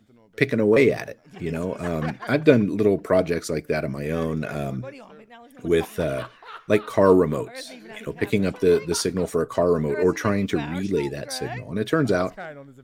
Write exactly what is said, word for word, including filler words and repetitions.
picking away at it. You know, um, I've done little projects like that on my own um, with uh, like car remotes, you know, picking up the, the signal for a car remote or trying to relay that signal. And it turns out